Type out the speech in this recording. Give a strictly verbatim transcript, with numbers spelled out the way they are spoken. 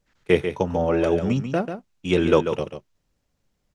que es como la humita y el locro.